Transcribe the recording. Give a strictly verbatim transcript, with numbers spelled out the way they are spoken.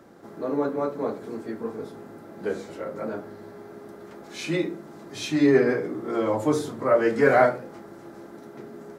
Dar numai de matematică, să nu fie profesor. Deci așa, da. da. Și, și uh, a fost supravegherea